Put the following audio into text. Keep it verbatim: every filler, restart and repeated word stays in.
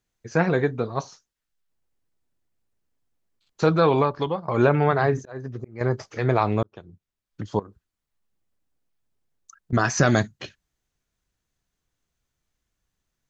سهله جدا اصلا. تصدق والله اطلبها، اقول لها ماما انا عايز عايز البتنجانه تتعمل على النار كمان في الفرن مع سمك.